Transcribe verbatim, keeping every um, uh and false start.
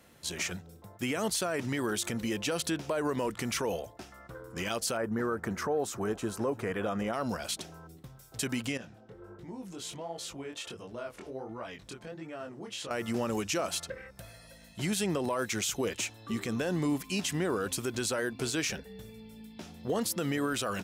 Position. The outside mirrors can be adjusted by remote control. The outside mirror control switch is located on the armrest. To begin, move the small switch to the left or right depending on which side you want to adjust. Using the larger switch, you can then move each mirror to the desired position. Once the mirrors are in